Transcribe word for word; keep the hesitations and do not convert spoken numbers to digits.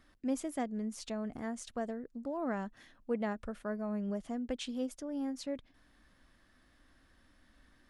Missus Edmonstone asked whether Laura would not prefer going with him, but she hastily answered,